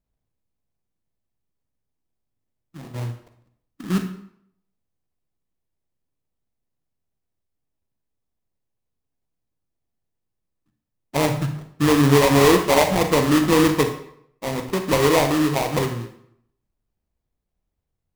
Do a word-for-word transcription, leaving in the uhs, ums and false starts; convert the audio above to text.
Vâng. À, mình vừa mới có hai tuần đi chơi liên tục, còn một trước đấy là đi Hòa Bình.